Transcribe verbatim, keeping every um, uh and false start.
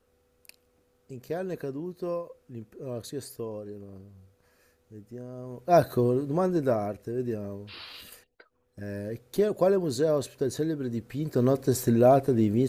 In che anno è caduto l'imp- no, sia storia, no. Vediamo. Ecco, domande d'arte, vediamo. Eh, chi è- quale museo ospita il celebre dipinto Notte stellata di Vincent